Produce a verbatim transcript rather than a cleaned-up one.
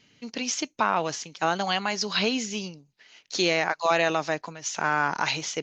principal, assim, que ela não é mais o reizinho, que é agora ela vai começar a receber